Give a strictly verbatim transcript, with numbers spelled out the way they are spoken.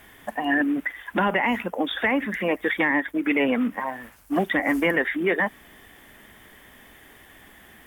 Um, we hadden eigenlijk ons vijfenveertigjarig jubileum uh, moeten en willen vieren.